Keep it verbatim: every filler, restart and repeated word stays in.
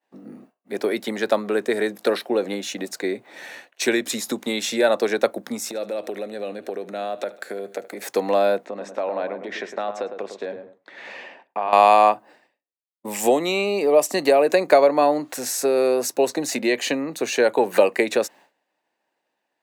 je to i tím, že tam byly ty hry trošku levnější vždycky, čili přístupnější a na to, že ta kupní síla byla podle mě velmi podobná, tak, tak i v tomhle to nestálo najednou těch šestnáct set prostě. A oni vlastně dělali ten cover mount s, s polským C D Action, což je jako velký čas.